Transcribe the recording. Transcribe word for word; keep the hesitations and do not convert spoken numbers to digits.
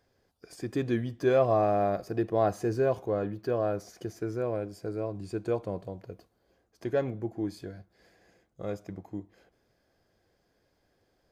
C'était de huit heures à. Ça dépend, à seize heures quoi. huit heures à seize heures, ouais, seize heures, dix-sept heures, temps en temps peut-être. C'était quand même beaucoup aussi, ouais. Ouais, c'était beaucoup.